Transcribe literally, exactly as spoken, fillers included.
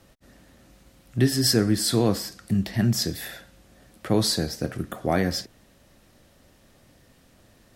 This is a resource-intensive process that requires